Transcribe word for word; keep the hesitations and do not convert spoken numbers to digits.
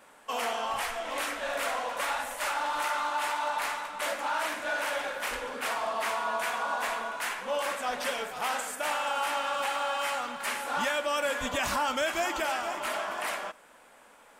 معتکف هستم یه بار دیگه همه بگم